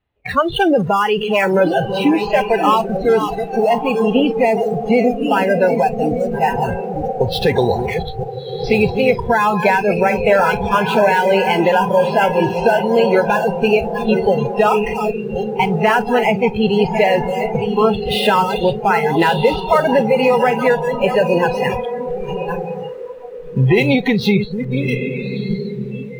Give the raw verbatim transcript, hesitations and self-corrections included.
Comes from the body cameras of two separate officers who S A P D says didn't fire their weapons at them. Let's take a look. So you see a crowd gathered right there on Pancho Alley and De La Rosa when suddenly you're about to see it, people duck, and that's when S A P D says the first shots were fired. Now this part of the video right here, it doesn't have sound. Then you can see